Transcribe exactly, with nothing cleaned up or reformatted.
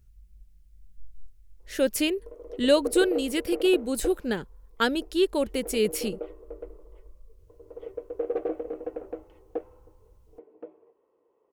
সচিন, লোকজন নিজে থেকেই বুঝুক না আমি কী করতে চেয়েছি।